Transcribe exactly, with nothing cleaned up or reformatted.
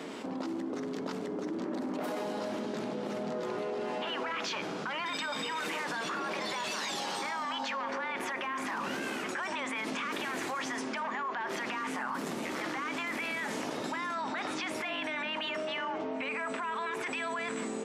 Hey, Ratchet, I'm gonna do a few repairs on Croc and Zephyr. Then I'll meet you on planet Sargasso. The good news is Tachyon's forces don't know about Sargasso. The bad news is, well, let's just say there may be a few bigger problems to deal with.